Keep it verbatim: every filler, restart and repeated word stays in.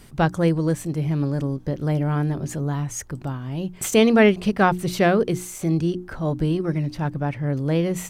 Buckley, we'll listen to him a little bit later on. That was the last goodbye. Standing by to kick off the show is Cindy Colby. We're going to talk about her latest